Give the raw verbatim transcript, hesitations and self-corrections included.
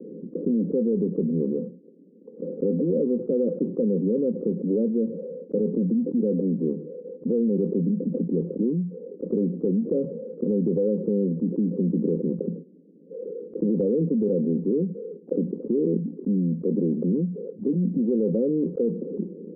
Przyjęciowo do podwórza. Reguła została ustanowiona przez władze Republiki Raguzy, Wolnej Republiki Kupieckiej, której stolica znajdowała się w dzisiejszym Dubrovniku. Przybywający do Raguzy, kupcy i podróżni byli izolowani od